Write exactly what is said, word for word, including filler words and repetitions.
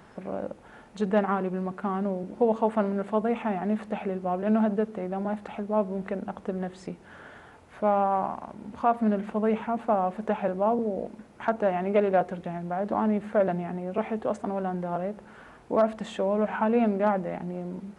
جدا عالي بالمكان، وهو خوفا من الفضيحة يعني يفتح لي الباب، لأنه هددته إذا ما يفتح الباب ممكن أقتل نفسي، فخاف من الفضيحة ففتح الباب، وحتى يعني قال لي لا ترجعين بعد، وأنا فعلا يعني رحت أصلا ولا انداريت وعرفت الشغل، وحاليا قاعدة يعني